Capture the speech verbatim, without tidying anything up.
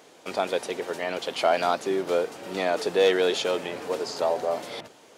Sometimes I take it for granted, which I try not to, but, you know, today really showed me what this is all about.